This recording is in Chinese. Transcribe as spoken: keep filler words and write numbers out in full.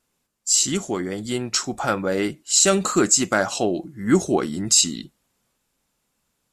起火原因初判为香客祭拜后余火引起。